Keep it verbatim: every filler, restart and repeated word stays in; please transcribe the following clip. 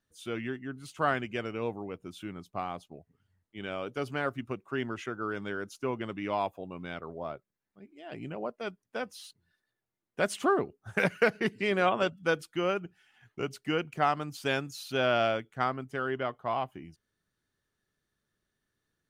So you're you're just trying to get it over with as soon as possible. You know, it doesn't matter if you put cream or sugar in there; it's still going to be awful no matter what. Like, yeah, you know what? That that's that's true. you know that that's good. That's good common sense uh, commentary about coffee.